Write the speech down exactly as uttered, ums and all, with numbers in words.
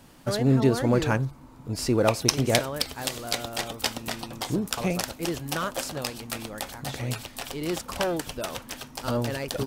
Let's do this one more time and see what else we can, can get. Smell it? I love Ooh, okay. It is not snowing in New York, actually. Okay. It is cold, though. Um, oh, and I